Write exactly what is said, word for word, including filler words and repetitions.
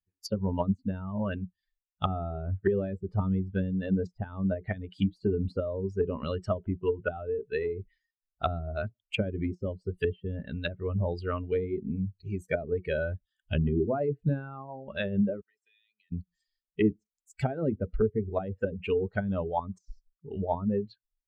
several months now, and uh, realize that Tommy's been in this town that kind of keeps to themselves. They don't really tell people about it. They uh, try to be self-sufficient, and everyone holds their own weight. And he's got like a, a new wife now and everything. And it's kind of like the perfect life that Joel kind of wants wanted